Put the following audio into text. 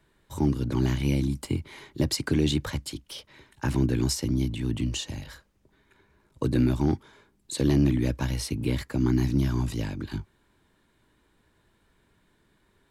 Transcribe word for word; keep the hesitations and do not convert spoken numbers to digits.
prendre dans la réalité la psychologie pratique avant de l'enseigner du haut d'une chaire. Au demeurant, cela ne lui apparaissait guère comme un avenir enviable.